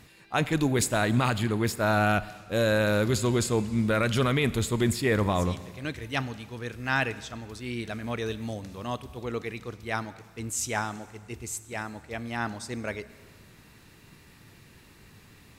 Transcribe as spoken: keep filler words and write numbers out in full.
Anche tu questa, immagino, questa, eh, questo, questo ragionamento, questo pensiero, Paolo. Sì, perché noi crediamo di governare, diciamo così, la memoria del mondo, no? Tutto quello che ricordiamo, che pensiamo, che detestiamo, che amiamo, sembra che